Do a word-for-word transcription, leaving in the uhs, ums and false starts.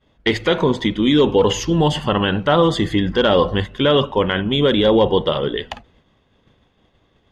Está constituido por zumos fermentados y filtrados mezclados con almíbar y agua potable.